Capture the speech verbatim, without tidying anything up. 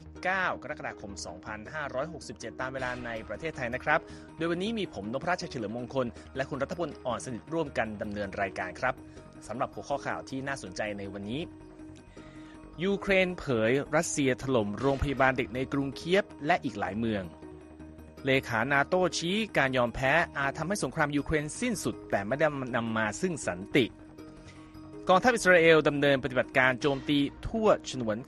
เก้ากรกฎาคมสองพันห้าร้อยหกสิบเจ็ดตามเวลาในประเทศไทยนะครับโดยวันนี้มีผมนพรัชชัยเฉลิมมงคลและคุณรัฐพลอ่อนสนิทร่วมกันดำเนินรายการครับสำหรับหัวข้อข่าวที่น่าสนใจในวันนี้ยูเครนเผยรัสเซียถล่มโรงพยาบาลเด็กในกรุงเคียฟและอีกหลายเมืองเลขานาโต้ชี้การยอมแพ้อาจทำให้สงครามยูเครนสิ้นสุดแต่ไม่ได้นำมาซึ่งสันติกองทัพอิสราเอลดำเนินปฏิบัติการโจมตีทั่วฉนวน